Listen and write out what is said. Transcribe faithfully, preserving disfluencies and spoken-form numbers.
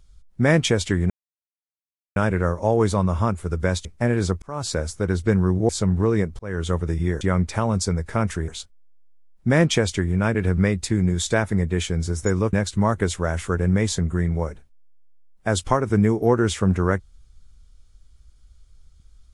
Manchester United are always on the hunt for the best, and it is a process that has been rewarded some brilliant players over the years, young talents in the country. Manchester United have made two new staffing additions as they look next: Marcus Rashford and Mason Greenwood. As part of the new orders from direct